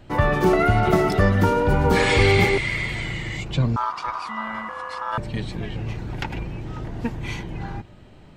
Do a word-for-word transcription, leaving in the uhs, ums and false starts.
Can geçireceğim.